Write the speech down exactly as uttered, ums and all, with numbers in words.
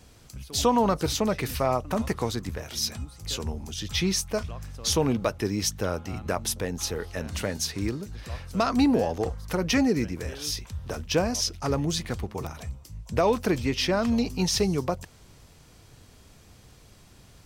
Sono una persona che fa tante cose diverse. Sono un musicista, sono il batterista di Dub Spencer and Trance Hill, ma mi muovo tra generi diversi, dal jazz alla musica popolare. Da oltre dieci anni insegno batteria.